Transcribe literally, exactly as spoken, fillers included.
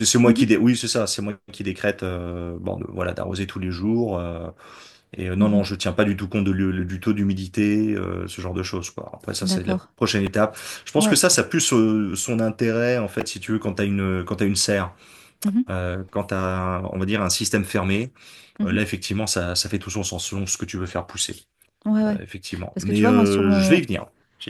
C'est moi qui dé... Oui, c'est ça, c'est moi qui décrète, euh, bon, de- voilà, d'arroser tous les jours. euh, et euh, non, non, Mhm. je tiens pas du tout compte de, le- du taux d'humidité, euh, ce genre de choses, quoi. Après, ça, c'est la D'accord. prochaine étape. Je pense que Ouais. ça, ça a plus euh, son intérêt, en fait, si tu veux, quand t'as une, quand t'as une serre, Mhm. euh, quand t'as, on va dire, un système fermé. euh, Là, Mhm. effectivement, ça, ça fait tout son sens selon ce que tu veux faire pousser, Ouais, euh, ouais. effectivement. Parce que tu Mais vois, moi, sur euh, je vais mon, y venir.